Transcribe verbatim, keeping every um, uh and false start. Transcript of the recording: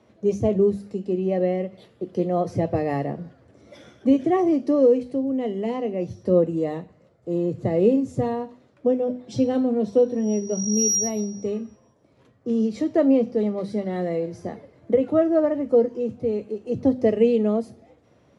de esa luz que quería ver que no se apagara. Detrás de todo esto una larga historia. Está Elsa, bueno, llegamos nosotros en el dos mil veinte y yo también estoy emocionada, Elsa. Recuerdo haber recorrido este, estos terrenos